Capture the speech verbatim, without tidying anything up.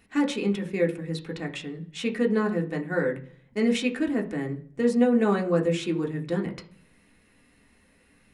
Had she interfered for his protection, she could not have been heard, and if she could have been, there's no knowing whether she would have done it.